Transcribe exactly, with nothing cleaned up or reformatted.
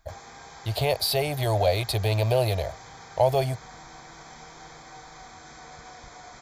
You can't save your way to being a millionaire, although you